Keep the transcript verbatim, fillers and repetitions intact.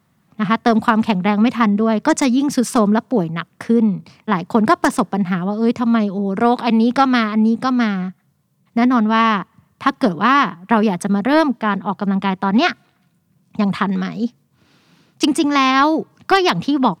นะคะเติมความแข็งแรงไม่ทันด้วยก็จะยิ่งทรุดโทรมและป่วยหนักขึ้นหลายคนก็ประสบปัญหาว่าเอ้ยทำไมโอ้โรคอันนี้ก็มาอันนี้ก็มาแน่นอนว่าถ้าเกิดว่าเราอยากจะมาเริ่มการออกกำลังกายตอนเนี้ยยังทันไหมจริงๆแล้วก็อย่างที่บอก